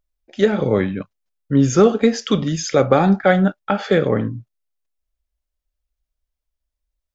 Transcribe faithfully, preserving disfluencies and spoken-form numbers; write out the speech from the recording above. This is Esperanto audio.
Jaroj mi zorge studis la bankajn aferojn.